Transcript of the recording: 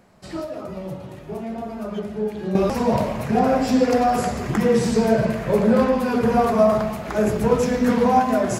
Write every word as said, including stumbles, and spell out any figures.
Bo nie mamy nawet punktu. Dajcie raz jeszcze ogromne brawa, podziękowania.